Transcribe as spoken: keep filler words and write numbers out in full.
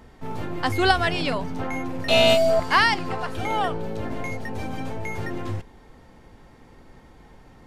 Azul, amarillo. ¡Ay! ¿Qué pasó?